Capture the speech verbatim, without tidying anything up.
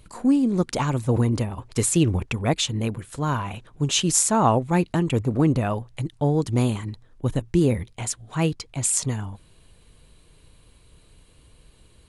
Queen looked out of the window to see in what direction they would fly when she saw right under the window an old man with a beard as white as snow.